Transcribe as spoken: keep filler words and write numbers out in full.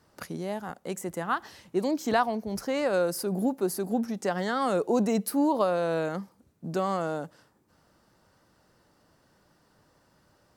prière, et cetera. Et donc, il a rencontré euh, ce, groupe, ce groupe luthérien euh, au détour euh, d'un... Euh,